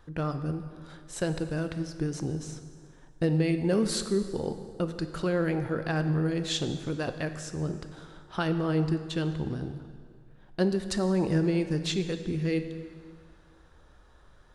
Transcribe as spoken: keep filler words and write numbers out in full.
Dobbin sent about his business, and made no scruple of declaring her admiration for that excellent, high-minded gentleman, and of telling Emmy that she had behaved